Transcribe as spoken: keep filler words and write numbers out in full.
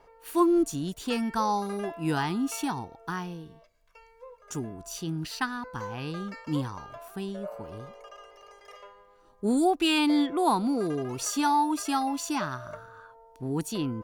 风急天高猿啸哀，渚清沙白鸟飞回。无边落木萧萧下，不尽